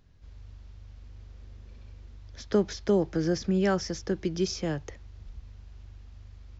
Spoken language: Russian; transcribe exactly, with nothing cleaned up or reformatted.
стоп стоп засмеялся сто пятьдесят